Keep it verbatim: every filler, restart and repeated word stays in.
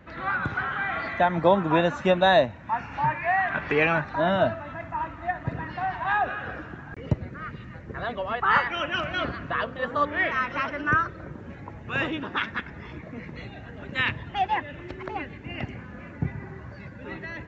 trăm gốm của bên skiem đây tiếng à ừ anh còn ai ta giảm tiền tốt cha cha trên nó về mà nha